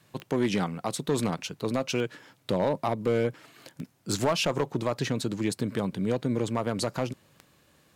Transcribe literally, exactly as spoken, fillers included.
odpowiedzialne. A co to znaczy? To znaczy to, aby zwłaszcza w roku dwa tysiące dwudziestym piątym, i o tym rozmawiam za każdym